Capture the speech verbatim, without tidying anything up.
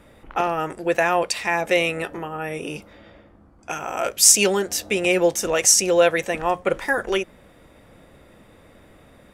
um, without having my uh, sealant being able to like seal everything off, but apparently